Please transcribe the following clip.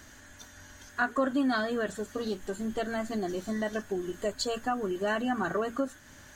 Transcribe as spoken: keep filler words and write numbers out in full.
Ha coordinado diversos proyectos internacionales en la República Checa, Bulgaria, Marruecos